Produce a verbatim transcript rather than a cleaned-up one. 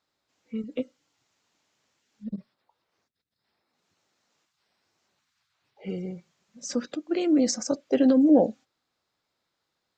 え、え、うん、へえ。ソフトクリームに刺さってるのも、